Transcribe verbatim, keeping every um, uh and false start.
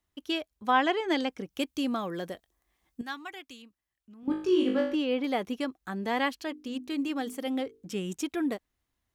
ക്ക് വളരെ നല്ല ക്രിക്കറ്റ് ടീമാ ഉള്ളത്. നമ്മടെ ടീം നൂറ്റി ഇരുപത്തിയേഴിലധികം അന്താരാഷ്ട്ര ടി ട്വന്റി മത്സരങ്ങൾ ജയിച്ചിട്ടുണ്ട്.